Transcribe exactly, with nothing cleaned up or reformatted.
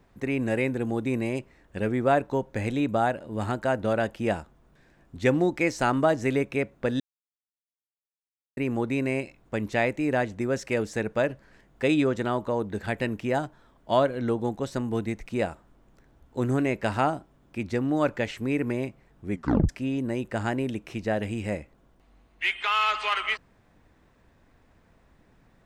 प्रधानमंत्री नरेंद्र मोदी ने रविवार को पहली बार वहां का दौरा किया। जम्मू के सांबा जिले के पल्ली मोदी ने पंचायती राज दिवस के अवसर पर कई योजनाओं का उद्घाटन किया और लोगों को संबोधित किया। उन्होंने कहा कि जम्मू और कश्मीर में विकास की नई कहानी लिखी जा रही है। विकास और